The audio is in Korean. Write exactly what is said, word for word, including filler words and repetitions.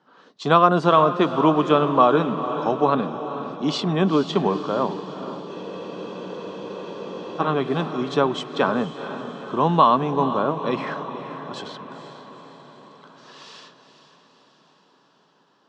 지나가는 사람한테 물어보자는 말은 거부하는 이 심리는 도대체 뭘까요? 사람에게는 의지하고 싶지 않은 그런 마음인 건가요? 에휴, 하셨습니다.